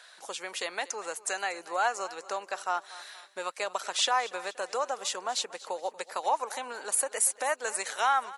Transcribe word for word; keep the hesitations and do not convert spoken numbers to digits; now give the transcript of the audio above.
חושבים שהם מתו, זו הסצנה הידועה הזאת, ותום ככה מבקר בחשאי בבית הדודה, ושומע שבקרוב הולכים לשאת אספד לזכרם,